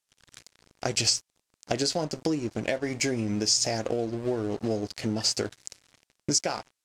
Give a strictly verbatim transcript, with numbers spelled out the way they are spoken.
I just, I just want to believe in every dream this sad old world, world can muster. This guy,